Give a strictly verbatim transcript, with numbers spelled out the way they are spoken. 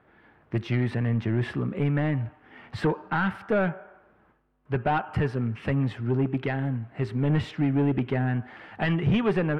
the Jews and in Jerusalem. Amen. So after the baptism, things really began. His ministry really began. And he was in a,